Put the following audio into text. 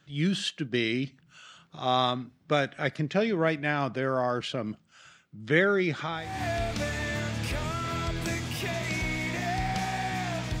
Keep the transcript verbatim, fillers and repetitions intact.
used to be. Um, but I can tell you right now, there are some very high...